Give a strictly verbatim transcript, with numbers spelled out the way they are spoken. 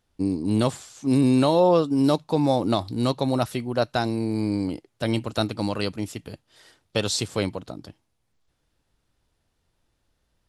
No, f- no, no como, no, no como una figura tan, tan importante como Río Príncipe, pero sí fue importante.